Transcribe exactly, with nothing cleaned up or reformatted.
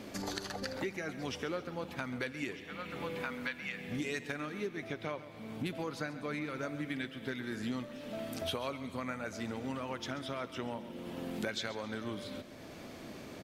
یکی از مشکلات ما تنبلیه، بی‌اعتنایی به کتاب. میپرسن گاهی آدم میبینه تو تلویزیون سوال میکنن از این و اون، آقا چند ساعت شما در شبانه روز